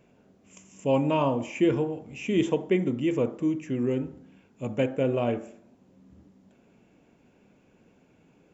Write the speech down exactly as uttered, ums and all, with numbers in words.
for now she she is hoping to give her two children a better life